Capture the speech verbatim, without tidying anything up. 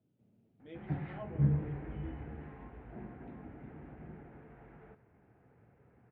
Maybe tomorrow.